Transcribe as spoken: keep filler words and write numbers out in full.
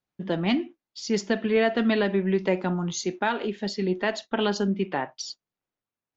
Juntament, s'hi establirà també la biblioteca municipal i facilitats per a les entitats.